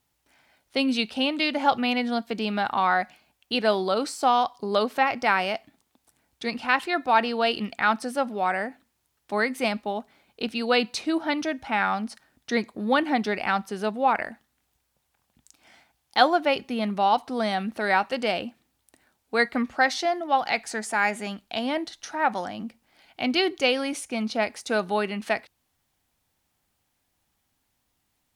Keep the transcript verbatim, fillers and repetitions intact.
Things you can do to help manage lymphedema are eat a low-salt, low-fat diet, drink half your body weight in ounces of water. For example, if you weigh two hundred pounds, drink one hundred ounces of water. Elevate the involved limb throughout the day. Wear compression while exercising and traveling, and do daily skin checks to avoid infection.